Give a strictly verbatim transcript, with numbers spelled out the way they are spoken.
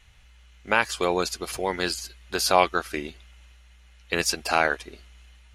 Maxwell was to perform his discography in its entirety.